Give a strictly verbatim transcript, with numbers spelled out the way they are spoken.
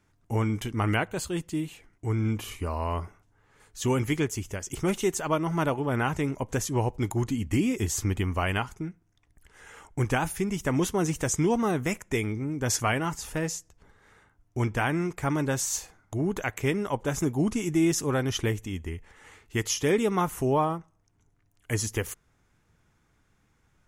Und man merkt das richtig und ja, so entwickelt sich das. Ich möchte jetzt aber nochmal darüber nachdenken, ob das überhaupt eine gute Idee ist mit dem Weihnachten. Und da finde ich, da muss man sich das nur mal wegdenken, das Weihnachtsfest. Und dann kann man das gut erkennen, ob das eine gute Idee ist oder eine schlechte Idee. Jetzt stell dir mal vor, es ist der